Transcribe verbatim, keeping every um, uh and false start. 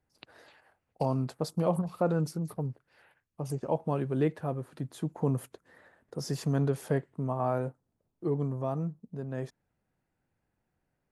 Und was mir auch noch gerade in den Sinn kommt, was ich auch mal überlegt habe für die Zukunft, dass ich im Endeffekt mal irgendwann in den nächsten